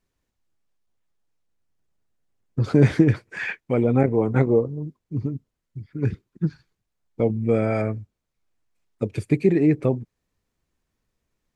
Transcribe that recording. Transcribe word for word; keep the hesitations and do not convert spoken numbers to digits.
ولا نجوى نجوى. طب آه، طب تفتكر ايه؟ طب